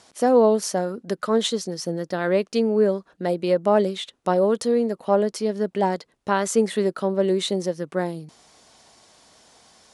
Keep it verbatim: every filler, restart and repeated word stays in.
So also the consciousness and the directing will may be abolished by altering the quality of the blood passing through the convolutions of the brain.